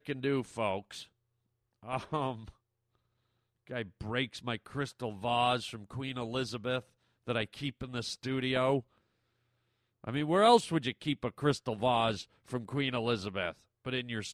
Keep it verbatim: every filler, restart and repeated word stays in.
can do, folks. Um, guy breaks my crystal vase from Queen Elizabeth that I keep in the studio. I mean, where else would you keep a crystal vase from Queen Elizabeth but in your